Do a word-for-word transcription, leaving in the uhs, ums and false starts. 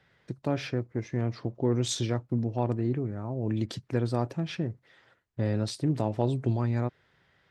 tık daha şey yapıyorsun yani çok öyle sıcak bir buhar değil o ya. O likitleri zaten şey e, nasıl diyeyim daha fazla duman yarat.